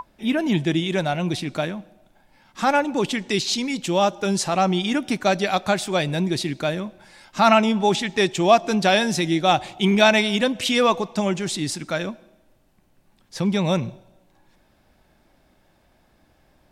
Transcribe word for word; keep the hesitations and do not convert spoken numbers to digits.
이런 일들이 일어나는 것일까요? 하나님 보실 때 심히 좋았던 사람이 이렇게까지 악할 수가 있는 것일까요? 하나님 보실 때 좋았던 자연세계가 인간에게 이런 피해와 고통을 줄 수 있을까요? 성경은